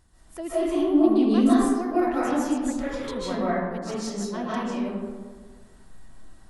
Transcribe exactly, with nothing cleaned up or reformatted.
So thinking, you, you must work towards your particular work, which is what I do.